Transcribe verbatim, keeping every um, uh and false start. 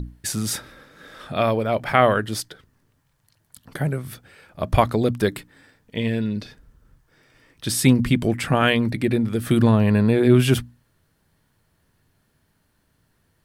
This uh, without power, just kind of apocalyptic, and just seeing people trying to get into the Food Lion, and it, it was just